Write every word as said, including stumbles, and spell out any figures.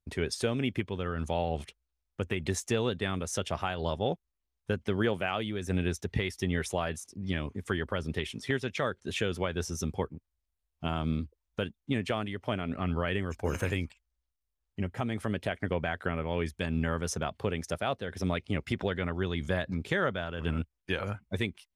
to it, so many people that are involved, but they distill it down to such a high level that the real value is in it is to paste in your slides, you know, for your presentations. Here's a chart that shows why this is important. Um, but, you know, John, to your point on, on writing reports, I think, you know, coming from a technical background, I've always been nervous about putting stuff out there because I'm like, you know, people are going to really vet and care about it. And yeah, I think